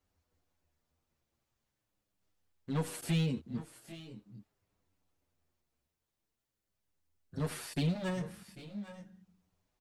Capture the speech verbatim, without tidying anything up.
No fim, no fim, no fim, né? No fim, né?